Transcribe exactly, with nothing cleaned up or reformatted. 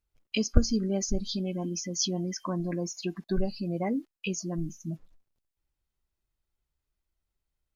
Es posible hacer generalizaciones cuando la estructura general es la misma.